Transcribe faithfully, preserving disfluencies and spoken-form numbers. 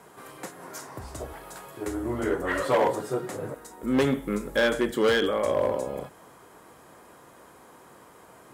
Det er nu lækkert, når vi sover sig selv. Mængden af ritualer og